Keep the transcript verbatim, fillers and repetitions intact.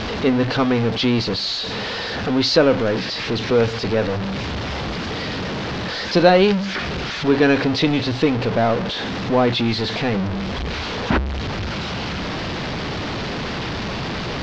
in the coming of Jesus, and we celebrate his birth together. Today we're going to continue to think about why Jesus came.